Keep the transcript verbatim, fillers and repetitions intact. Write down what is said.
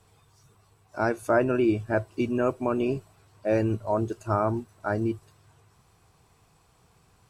I finally had enough money and on the time I needed.